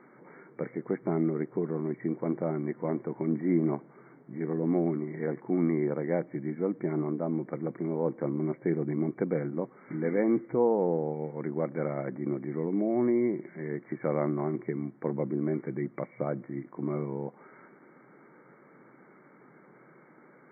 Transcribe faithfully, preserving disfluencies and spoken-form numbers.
perché quest'anno ricorrono i cinquanta anni quando con Gino Girolomoni e alcuni ragazzi di Giù al Piano andammo per la prima volta al monastero di Montebello. L'evento riguarderà Gino Girolomoni e ci saranno anche probabilmente dei passaggi, come avevo